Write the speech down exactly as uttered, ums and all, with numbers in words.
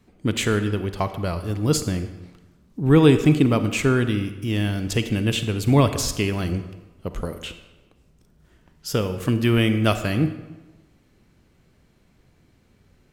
maturity that we talked about in listening, really thinking about maturity in taking initiative is more like a scaling approach. So from doing nothing